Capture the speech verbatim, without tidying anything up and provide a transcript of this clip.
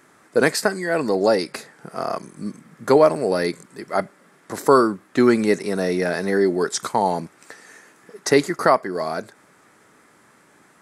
The next time you're out on the lake, um, go out on the lake. I prefer doing it in a uh, an area where it's calm. Take your crappie rod,